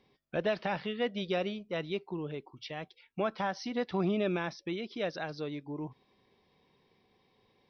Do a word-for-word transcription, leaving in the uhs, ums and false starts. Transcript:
و در تحقیق دیگری در یک گروه کوچک ما تأثیر توهین محض به یکی از اعضای گروه